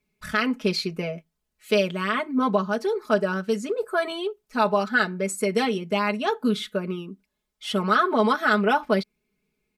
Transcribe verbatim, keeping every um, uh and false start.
لبخند کشیده. فعلا ما باهاتون خداحافظی میکنیم تا با هم به صدای دریا گوش کنیم. شما هم با ما همراه باشید.